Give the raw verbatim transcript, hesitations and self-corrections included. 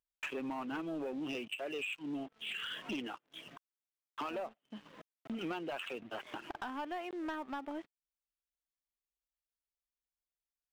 قهرمانم و اون هیکلشون و اینا. حالا من در خدمتم. حالا این مباحث